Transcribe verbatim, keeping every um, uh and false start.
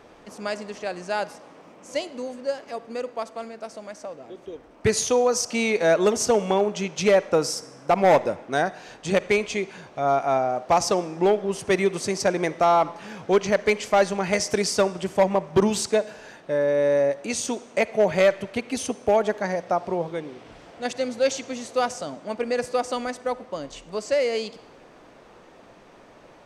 mais industrializados, sem dúvida, é o primeiro passo para a alimentação mais saudável. Pessoas que é, lançam mão de dietas da moda, né? De repente ah, ah, passam longos períodos sem se alimentar, ou de repente faz uma restrição de forma brusca. É, isso é correto? O que, que isso pode acarretar para o organismo? Nós temos dois tipos de situação. Uma primeira situação mais preocupante. Você aí que